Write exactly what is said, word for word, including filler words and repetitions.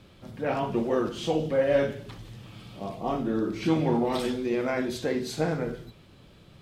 down to where it's so bad uh, under Schumer running the United States Senate